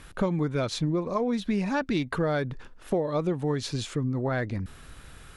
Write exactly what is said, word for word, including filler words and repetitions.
"Come with us, and we'll always be happy," cried four other voices from the wagon.